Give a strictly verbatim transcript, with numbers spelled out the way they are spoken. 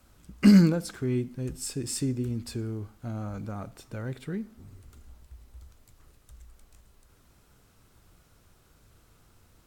let's create, let's cd into uh, that directory.